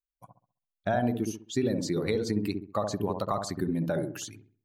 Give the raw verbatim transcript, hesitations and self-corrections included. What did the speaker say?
Äänitys Silensio Helsinki kaksituhattakaksikymmentäyksi.